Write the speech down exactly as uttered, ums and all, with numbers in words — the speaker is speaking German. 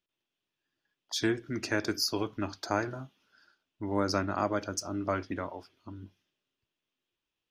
Chilton kehrte zurück nach Tyler, wo er seine Arbeit als Anwalt wieder aufnahm.